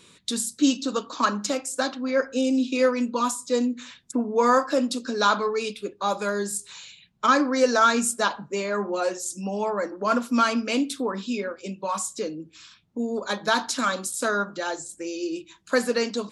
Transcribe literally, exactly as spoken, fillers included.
to speak to the context that we're in here in Boston, to work and to collaborate with others, I realized that there was more. And one of my mentors here in Boston, who at that time served as the president of